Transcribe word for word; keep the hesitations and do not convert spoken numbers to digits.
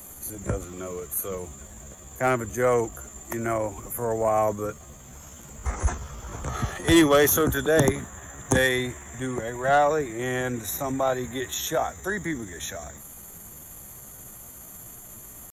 it doesn't know it. So kind of a joke, you know, for a while. But anyway, so today they do a rally and somebody gets shot. Three people get shot.